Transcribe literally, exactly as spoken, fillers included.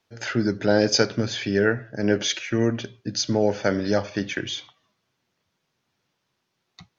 through the planet's atmosphere and obscured its more familiar features.